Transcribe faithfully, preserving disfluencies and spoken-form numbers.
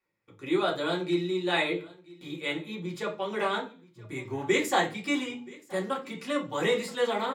चक्रीवादळान गेल्ली light T. N. E. बी. च्या पंगडान बेगोबेग सारकी केली तेन्ना कितलें बरें दिसलें जाणा.